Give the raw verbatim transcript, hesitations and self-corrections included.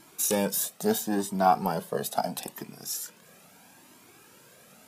since this is not my first time taking this.